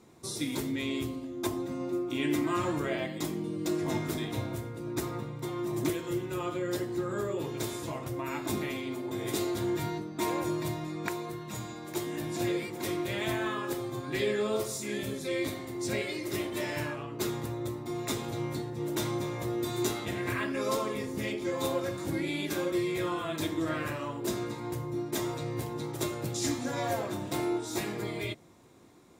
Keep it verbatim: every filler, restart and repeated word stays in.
See me in my ragged company with another girl to fuck my pain away. Take me down, little Susie, take me down. And I know you think you're the queen of the underground.